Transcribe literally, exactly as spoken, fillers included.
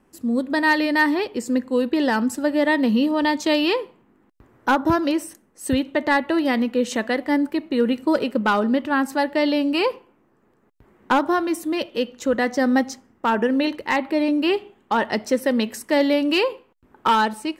Smooth बना लेना है, इसमें कोई भी लम्प्स वगैरह नहीं होना चाहिए। अब हम इस स्वीट पोटैटो यानी कि शकरकंद के प्यूरी को एक बाउल में ट्रांसफ़र कर लेंगे। अब हम इसमें एक छोटा चम्मच पाउडर मिल्क ऐड करेंगे और अच्छे से मिक्स कर लेंगे और सिक्स